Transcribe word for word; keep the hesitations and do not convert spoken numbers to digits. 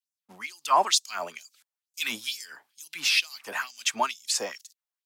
Real dollars piling up. In a year, you'll be shocked at how much money you've saved.